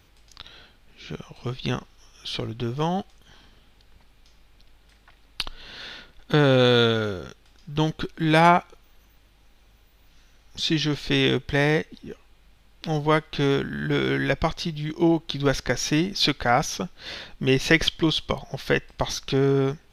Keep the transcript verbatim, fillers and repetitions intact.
Je reviens sur le devant. Euh, donc là, si je fais play, on voit que le, la partie du haut qui doit se casser se casse, mais ça explose pas en fait parce que